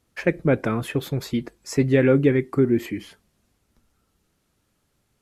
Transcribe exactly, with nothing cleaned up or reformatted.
Chaque matin, sur son site, ses dialogues avec Colossus.